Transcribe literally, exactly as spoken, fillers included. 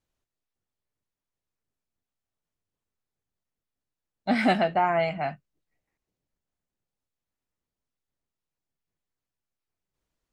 ได้ค่ะ